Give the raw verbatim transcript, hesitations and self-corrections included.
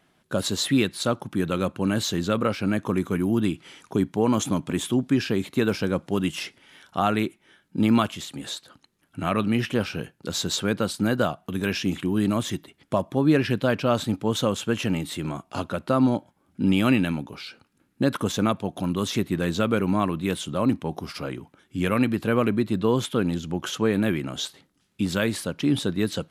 Kad se svijet sakupio da ga ponese, izabraše nekoliko ljudi koji ponosno pristupiše i htjedoše ga podići, ali ni mači s mjesta. Narod mišljaše da se svetac ne da od grešnih ljudi nositi, pa povjeriše taj časni posao svećenicima, a kad tamo ni oni ne mogoše. Netko se napokon dosjeti da izaberu malu djecu, da oni pokušaju, jer oni bi trebali biti dostojni zbog svoje nevinosti. I zaista, čim se djeca